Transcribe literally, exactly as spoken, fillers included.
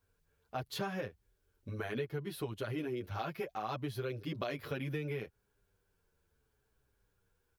اچھا ہے! میں نے کبھی سوچا ہی نہیں تھا کہ آپ اس رنگ کی بائیک خریدیں گے۔